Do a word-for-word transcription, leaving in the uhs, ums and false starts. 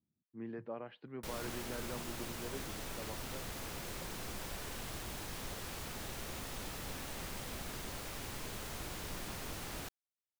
Millet araştırmıyor bari bir nereden bulduğumuz yere gidip tabakta.